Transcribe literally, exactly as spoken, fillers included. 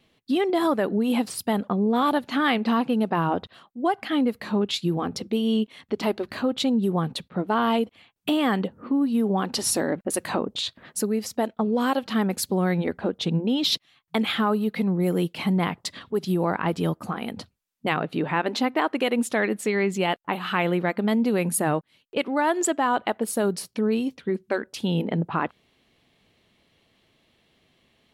You know that we have spent a lot of time talking about what kind of coach you want to be, the type of coaching you want to provide, and who you want to serve as a coach. So we've spent a lot of time exploring your coaching niche and how you can really connect with your ideal client. Now, if you haven't checked out the Getting Started series yet, I highly recommend doing so. It runs about episodes three through thirteen in the podcast.